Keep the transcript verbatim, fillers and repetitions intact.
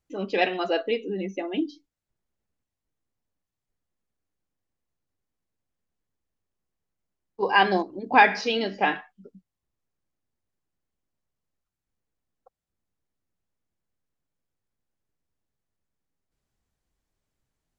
Não tiveram umas atritos inicialmente? Ah, não. Um quartinho, tá.